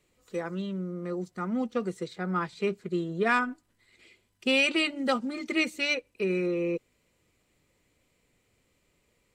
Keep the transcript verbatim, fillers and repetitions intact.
que a mí me gusta mucho, que se llama Jeffrey Young, que él en dos mil trece... Eh,